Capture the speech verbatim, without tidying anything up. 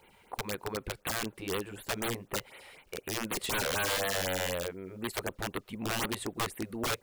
come, come per tanti eh, giustamente, e invece eh, visto che appunto ti muovi su questi due